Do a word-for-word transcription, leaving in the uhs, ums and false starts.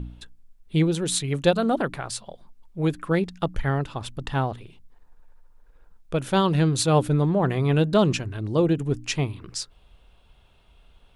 He was received at another castle with great apparent hospitality, but found himself in the morning in a dungeon and loaded with chains.